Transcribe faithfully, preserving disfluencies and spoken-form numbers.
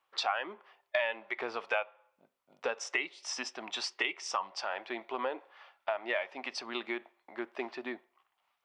time, and because of that, that staged system just takes some time to implement. Um, yeah, I think it's a really good good thing to do.